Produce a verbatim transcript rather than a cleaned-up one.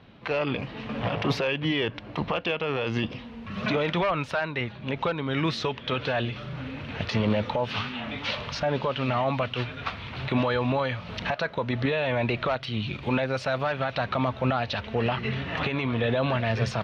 Kale, atusaidie tupate hata kazi. Ndio ilikuwa on Sunday, nilikuwa nimelose soap totally. Ati nimekofa. Sasa nilikuwa tunaomba tu kimoyo moyo. Hata kwa Biblia imeandikwa ati unaweza survive hata kama kuna chakula. Lakini binadamu anaweza